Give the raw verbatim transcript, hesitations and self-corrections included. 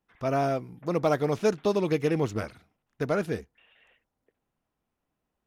para, bueno, para conocer todo lo que queremos ver. ¿Te parece?